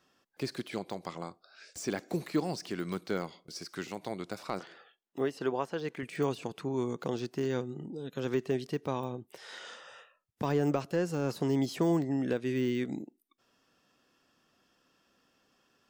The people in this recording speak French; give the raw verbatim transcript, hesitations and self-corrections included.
Qu'est-ce que tu entends par là? C'est la concurrence qui est le moteur, c'est ce que j'entends de ta phrase. Oui, c'est le brassage des cultures, surtout euh, quand j'étais, euh, quand j'avais été invité par euh, par Yann Barthès à son émission, il avait